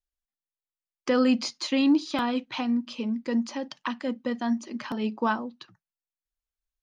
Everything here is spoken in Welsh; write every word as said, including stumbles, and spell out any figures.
Dylid trin llau pen cyn gynted ac y byddant yn cael eu gweld.